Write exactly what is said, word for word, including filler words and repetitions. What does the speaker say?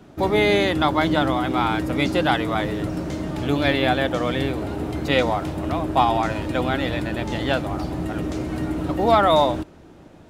ကိုဗစ်နောက်ပိုင်းကျတော့အဲ့မှာသပင်ကျက်တာတွေပါလူငယ်တွေကလည်းတော်တော်လေးကိုကျဲသွားတယ်ပေါ့နော်ပါသွားတယ်လုပ်ငန်းတွေလည်းနည်းနည်းပြန်ရပ်သွားတာပေါ့အဲ့လိုအခုကတော့